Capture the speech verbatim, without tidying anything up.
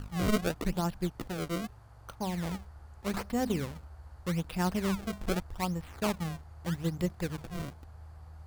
Neither could not be colder, calmer, or steadier than the countenance he put upon the sudden and vindictive attempt.